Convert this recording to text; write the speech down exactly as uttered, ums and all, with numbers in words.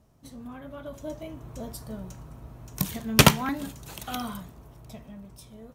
Some water bottle flipping. Let's go. Tip number one. Uh, tip number two.